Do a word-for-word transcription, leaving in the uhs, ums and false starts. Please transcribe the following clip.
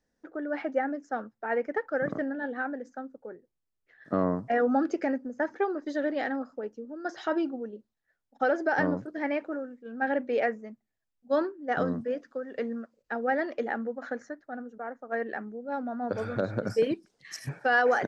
كل واحد يعمل صنف. بعد كده قررت ان انا اللي هعمل الصنف كله. اه آه، ومامتي كانت مسافره ومفيش غيري انا واخواتي، وهم اصحابي جولي وخلاص بقى اه المفروض هناكل والمغرب بيأذن. جم لقوا اه البيت كل الم... اولا الانبوبه خلصت وانا مش بعرف اغير الانبوبه، وماما وبابا مش في البيت. فوقتها